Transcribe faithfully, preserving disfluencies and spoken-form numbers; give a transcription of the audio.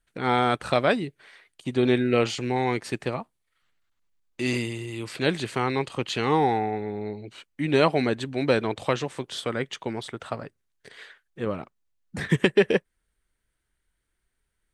un travail qui donnait le logement, et cetera. Et au final, j'ai fait un entretien en une heure. On m'a dit, bon, ben, dans trois jours, faut que tu sois là et que tu commences le travail. Et voilà.